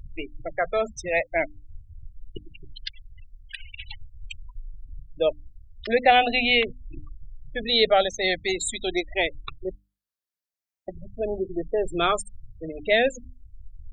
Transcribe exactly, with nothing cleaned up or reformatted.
B quatorze tiret un. Donc, le calendrier publié par le C E P suite au décret disponible le seize mars deux mille quinze